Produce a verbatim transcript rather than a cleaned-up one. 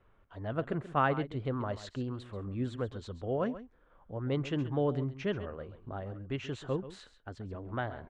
I never confided to him my schemes for amusement as a boy, or mentioned more than generally my ambitious hopes as a young man.